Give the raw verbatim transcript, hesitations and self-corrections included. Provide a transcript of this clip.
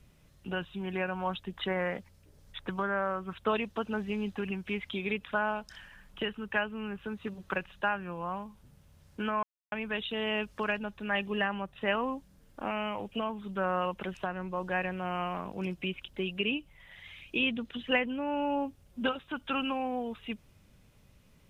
да асимилирам още, че ще бъда за втори път на зимните олимпийски игри. Това, честно казано, не съм си го представила, но ми беше поредната най-голяма цел а, отново да представям България на олимпийските игри. И до последно доста трудно си